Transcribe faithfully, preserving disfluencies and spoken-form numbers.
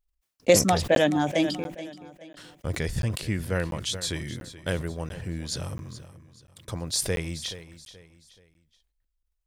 It's okay. much better now. Thank you. Okay, thank you very much to everyone who's um, come on stage